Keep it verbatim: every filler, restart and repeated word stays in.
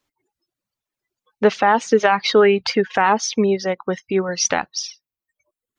The fast is actually to fast music with fewer steps.